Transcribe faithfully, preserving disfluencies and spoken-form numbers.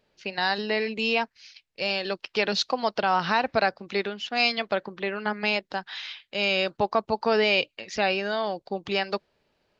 final del día, eh, lo que quiero es como trabajar para cumplir un sueño, para cumplir una meta. Eh, poco a poco de, se ha ido cumpliendo